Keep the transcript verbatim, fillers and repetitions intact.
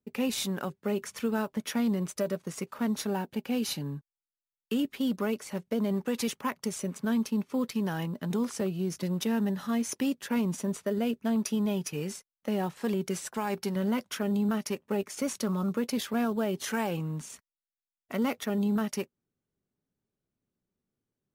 application of brakes throughout the train instead of the sequential application. E P brakes have been in British practice since nineteen forty-nine and also used in German high-speed trains since the late nineteen eighties. They are fully described in electro-pneumatic brake system on British Railway trains. Electro-pneumatic